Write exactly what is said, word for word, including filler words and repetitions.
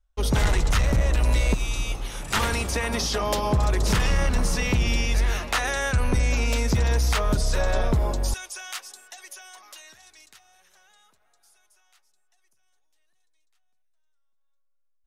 Now they dead to me. Money tend to show all the tendencies. Enemies, yeah, so sad. Sometimes, every time they let me down. Sometimes, every time.